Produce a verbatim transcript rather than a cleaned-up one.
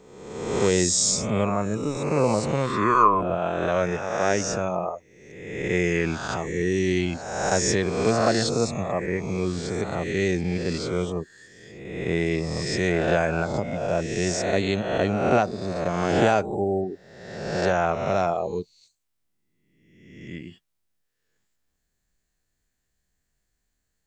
pues normalmente lo más conocido, la, la bandeja paisa, el café, hacer pues varias cosas con café, con los dulces de café, es muy delicioso. Eh, no sé, ya en la capital es, hay, hay un plato que se llama yaco, ya para...